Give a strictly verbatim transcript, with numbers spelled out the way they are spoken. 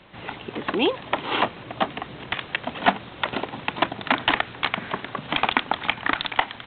Excuse me.